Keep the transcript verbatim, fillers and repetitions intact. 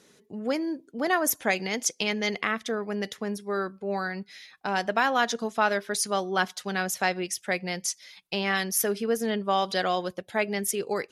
when when I was pregnant, and then after when the twins were born, uh, the biological father, first of all, left when I was five weeks pregnant. And so he wasn't involved at all with the pregnancy or